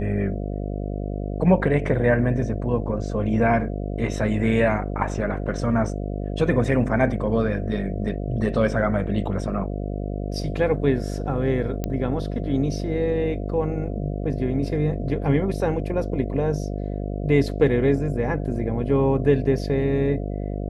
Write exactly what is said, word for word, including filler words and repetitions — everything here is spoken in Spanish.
Eh, ¿Cómo crees que realmente se pudo consolidar esa idea hacia las personas? Yo te considero un fanático vos de, de, de, de toda esa gama de películas, ¿o no? Sí, claro, pues a ver, digamos que yo inicié con, pues yo inicié, yo, a mí me gustaban mucho las películas de superhéroes desde antes, digamos yo del D C,